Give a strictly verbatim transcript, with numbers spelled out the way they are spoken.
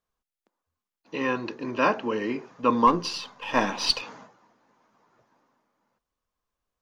And in that way the months passed.